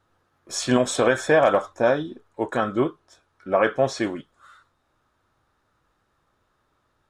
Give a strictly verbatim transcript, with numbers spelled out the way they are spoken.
Si l'on se réfère à leur taille, aucun doute, la réponse est oui.